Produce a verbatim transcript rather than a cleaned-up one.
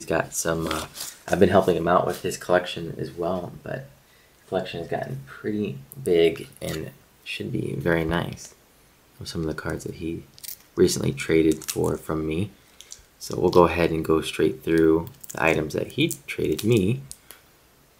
He's got some, uh, I've been helping him out with his collection as well, but collection has gotten pretty big and should be very nice with some of the cards that he recently traded for from me. So we'll go ahead and go straight through the items that he traded me.